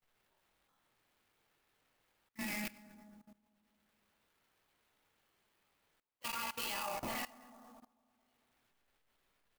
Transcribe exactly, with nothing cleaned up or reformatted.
Da wir auch, ne?